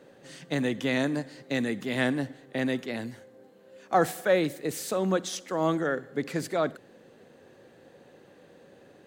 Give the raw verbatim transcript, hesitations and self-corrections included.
and again and again and again. Our faith is so much stronger because God